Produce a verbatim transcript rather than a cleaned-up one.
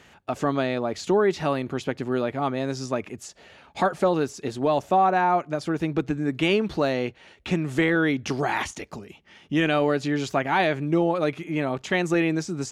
uh, from a like storytelling perspective, we were like, oh man, this is like, it's heartfelt, it's, it's well thought out, that sort of thing. But then the gameplay can vary drastically, you know, whereas you're just like, I have no, like, you know, translating, this is the